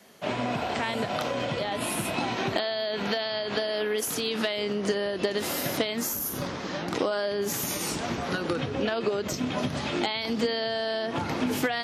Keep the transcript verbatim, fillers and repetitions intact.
Kind of, yes. Uh, the the receive and uh, the defense was no good. No good, and uh, France.